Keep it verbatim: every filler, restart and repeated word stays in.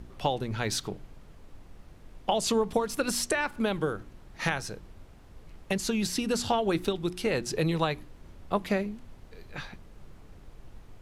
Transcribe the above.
Paulding High School. Also reports that a staff member has it. And so you see this hallway filled with kids, and you're like, okay,